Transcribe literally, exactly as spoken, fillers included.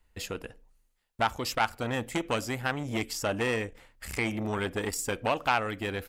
شده و خوشبختانه توی بازی همین یک ساله خیلی مورد استقبال قرار گرفت